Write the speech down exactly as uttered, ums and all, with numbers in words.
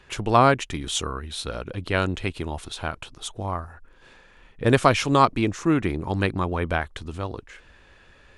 "'Much obliged to you, sir,' he said, again taking off his hat to the squire. "'And if I shall not be intruding, I'll make my way back to the village.'